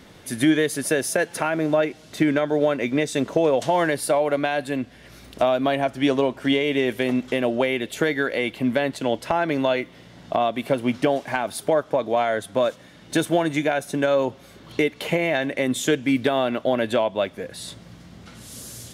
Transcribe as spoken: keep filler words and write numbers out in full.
To do this, it says set timing light to number one ignition coil harness. So I would imagine uh, it might have to be a little creative in, in a way to trigger a conventional timing light uh, because we don't have spark plug wires. But just wanted you guys to know it can and should be done on a job like this.